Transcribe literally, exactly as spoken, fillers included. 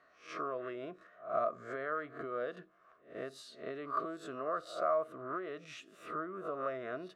Shirley. Uh, very good. It's, it includes a north-south ridge through the land.